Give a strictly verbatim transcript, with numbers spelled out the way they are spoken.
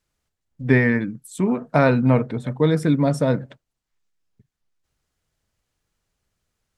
Del sur al norte, o sea, ¿cuál es el más alto?